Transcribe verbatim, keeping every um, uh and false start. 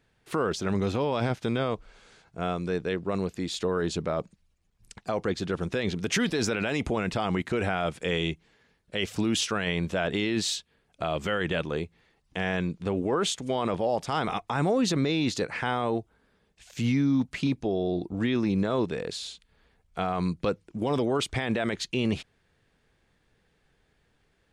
first. And everyone goes, oh, I have to know. Um, they, they run with these stories about outbreaks of different things. But the truth is that at any point in time, we could have a a flu strain that is uh, very deadly. And the worst one of all time, I, I'm always amazed at how few people really know this. Um, but one of the worst pandemics in